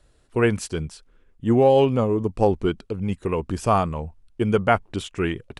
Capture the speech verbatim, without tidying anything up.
For instance, you all know the pulpit of Niccolo Pisano in the baptistry at